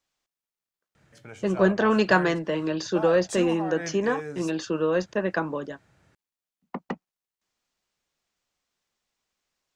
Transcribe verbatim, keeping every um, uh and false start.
Se encuentra únicamente en el suroeste de Indochina, en el suroeste de Camboya.